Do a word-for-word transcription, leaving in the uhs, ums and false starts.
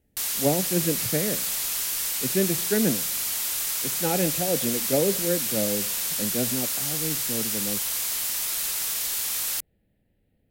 Wealth isn't fair. It's indiscriminate. It's not intelligent. It goes where it goes and does not always go to the most